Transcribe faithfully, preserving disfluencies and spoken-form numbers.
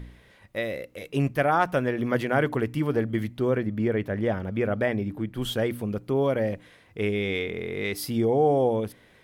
è, è entrata nell'immaginario collettivo del bevitore di birra italiana, Birra Beni, di cui tu sei fondatore e C E O.